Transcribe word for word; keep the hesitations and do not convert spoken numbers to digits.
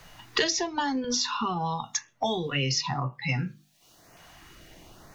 Does a man's heart always help him?